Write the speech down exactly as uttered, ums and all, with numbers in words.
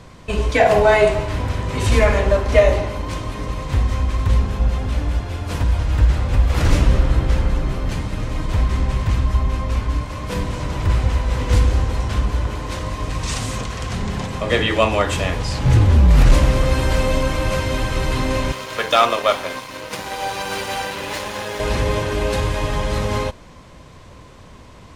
Get away if you don't end up dead. I'll give you one more chance. Put down the weapon.